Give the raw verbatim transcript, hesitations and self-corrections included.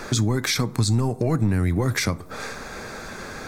His workshop was no ordinary workshop.